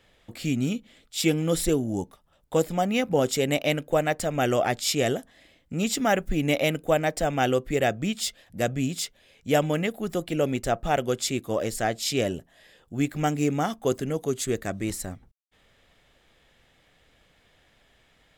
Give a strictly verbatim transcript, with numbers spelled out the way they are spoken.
Okinyi, chieng' nosewuok. Koth manie boche ne en kwan atamalo achiel. Ng'ich mar pi ne en kwan atamalo piero abich gabich. Yamo ne kutho kilomita apar gochiko e sa achiel. Wik mangima koth nokochwe kabisa.